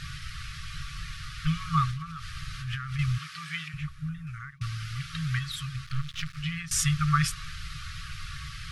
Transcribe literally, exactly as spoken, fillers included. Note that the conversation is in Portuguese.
Mano, eu já vi muito vídeo de culinária, muito mesmo, sobre todo tipo de receita, mas